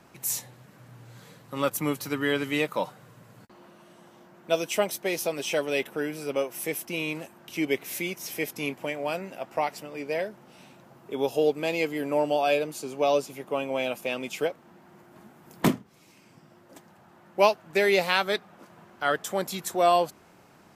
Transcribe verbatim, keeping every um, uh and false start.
And let's move to the rear of the vehicle. Now the trunk space on the Chevrolet Cruze is about fifteen cubic feet, fifteen point one approximately there. It will hold many of your normal items as well as if you're going away on a family trip. Well, there you have it, our twenty twelve